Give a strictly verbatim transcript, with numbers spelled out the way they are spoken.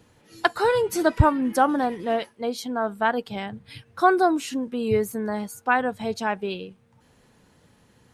According to the predominant nation of Vatican, condoms shouldn't be used in spite of H I V.